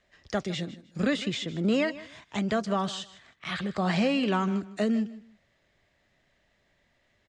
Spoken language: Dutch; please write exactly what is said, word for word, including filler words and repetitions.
Dat is een Russische meneer en dat was eigenlijk al heel lang een